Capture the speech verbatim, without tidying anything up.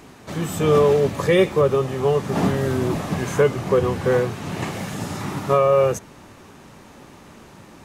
Plus euh, au près, quoi, dans du vent un peu plus, plus faible, quoi. Donc, euh, euh,